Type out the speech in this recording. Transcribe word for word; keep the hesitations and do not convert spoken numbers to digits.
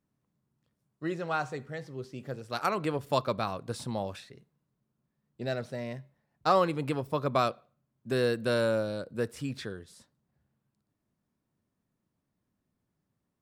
Reason why I say principle C, because it's like, I don't give a fuck about the small shit. You know what I'm saying? I don't even give a fuck about the the the teachers.